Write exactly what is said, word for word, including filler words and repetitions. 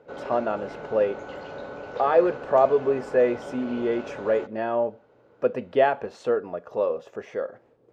a ton on his plate. I would probably say C E H right now, but the gap is certainly closed for sure.